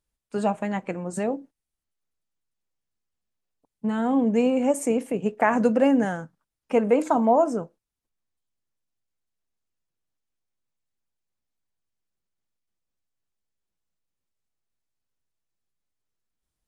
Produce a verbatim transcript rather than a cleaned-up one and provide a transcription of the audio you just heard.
Tu já foi naquele museu? Não, de Recife, Ricardo Brenan. Aquele bem famoso?